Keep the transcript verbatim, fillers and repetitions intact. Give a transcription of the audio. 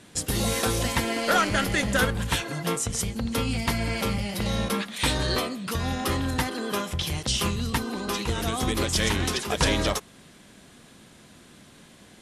Run and think time. Romance is in the air. Let go and let love catch you. There's been a change, a change of